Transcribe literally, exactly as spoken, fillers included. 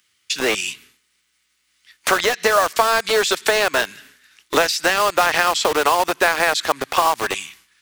thee. For yet there are five years of famine, lest thou and thy household and all that thou hast come to poverty.